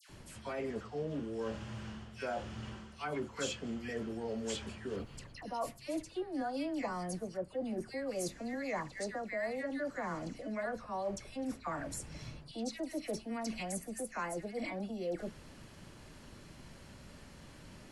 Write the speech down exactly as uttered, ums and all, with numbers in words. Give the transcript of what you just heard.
fighting a Cold War that I would question made the world more secure. About fifteen million gallons of liquid nuclear waste from the reactors are buried underground in what are called tank farms. Each of the fifty-one tanks is the size of an N B A